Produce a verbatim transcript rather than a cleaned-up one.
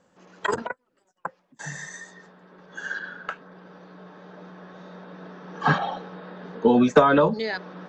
When we start over? Yeah.